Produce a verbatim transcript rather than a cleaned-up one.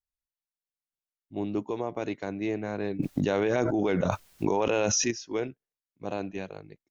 Munduko maparik handienaren jabea Google da, gogorarazi zuen Barrandiarranek.